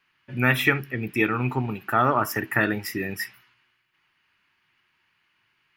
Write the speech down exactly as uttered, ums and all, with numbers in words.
Nation emitieron un comunicado acerca de la incidencia.